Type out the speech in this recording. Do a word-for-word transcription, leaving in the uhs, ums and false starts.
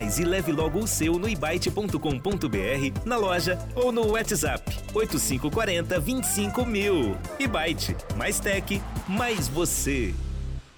E leve logo o seu no ibite ponto com ponto br, na loja ou no WhatsApp oito cinco quatro zero, vinte e cinco mil. Ibite, mais tech, mais você.